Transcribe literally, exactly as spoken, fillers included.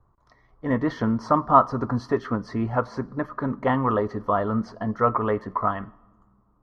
In addition, some parts of the constituency have significant gang-related violence and drug-related crime.